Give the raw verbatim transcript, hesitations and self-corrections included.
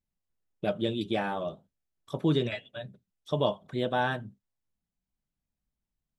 แบบยังอีกยาวอ่ะเขาพูดยังไงรู้ไหมเขาบอกพยาบาล